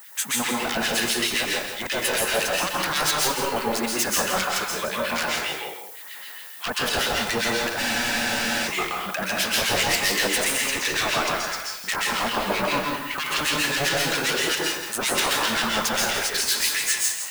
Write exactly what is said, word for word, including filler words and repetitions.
Heute starten wir mit einer Verfahren.